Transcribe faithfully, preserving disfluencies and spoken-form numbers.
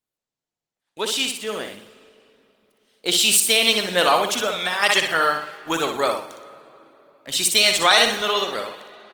What she's doing is she's standing in the middle. I want you to imagine her with a rope. And she stands right in the middle of the rope.